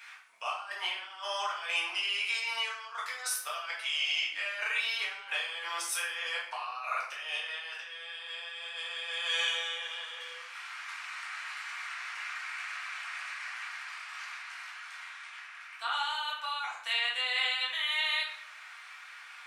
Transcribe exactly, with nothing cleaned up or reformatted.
Baina oraindik inork ez daki herriaren ze parte den. Ta parte denek